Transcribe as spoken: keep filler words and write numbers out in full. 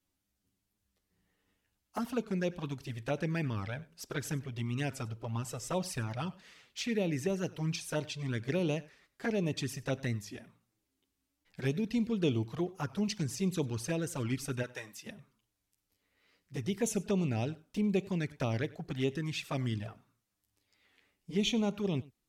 Află când ai productivitate mai mare, spre exemplu dimineața, după masa sau seara, și realizează atunci sarcinile grele care necesită atenție. Redu timpul de lucru atunci când simți oboseală sau lipsă de atenție. Dedică săptămânal timp de conectare cu prietenii și familia. Ieși în natură